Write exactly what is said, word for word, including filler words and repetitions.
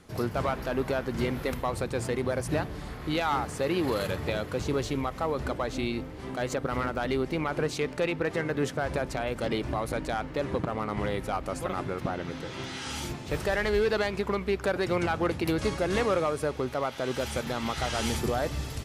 खुलताबाद तालुक्यात जेमतेम पावसाच्या सरी बरसल्या। या सरीवर त्या कशीबशी मका व कपाशी काहीशा प्रमाणात आली होती, मात्र शेतकरी प्रचंड दुष्काळाच्या छायेखाली पावसाच्या अत्यल्प प्रमाणामुळे जात असताना आपल्याला पाहायला मिळतं। शेतकऱ्यांनी विविध बँकेकडून पीक कर्ज घेऊन लागवड केली होती। कल्ले बोरगावसह खुलताबाद तालुक्यात सध्या मका काढणी सुरू आहे।